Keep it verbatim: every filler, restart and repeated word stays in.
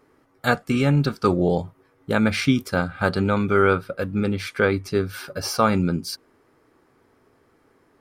At the end of the war, Yamashita had a number of administrative assignments.